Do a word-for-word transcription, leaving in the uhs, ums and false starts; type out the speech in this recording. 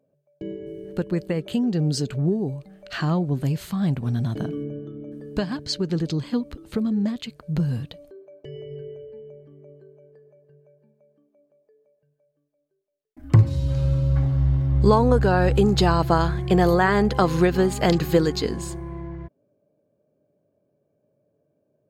But with their kingdoms at war, how will they find one another? Perhaps with a little help from a magic bird. Long ago in Java, in a land of rivers and villages,